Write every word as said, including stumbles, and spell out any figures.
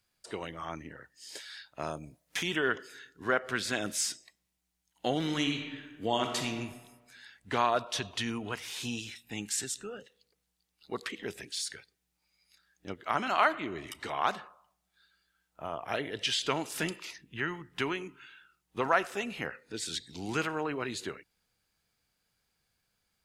going on here. Um, Peter represents only wanting God to do what he thinks is good, what Peter thinks is good. You know, I'm going to argue with you, God. Uh, I just don't think you're doing the right thing here. This is literally what he's doing.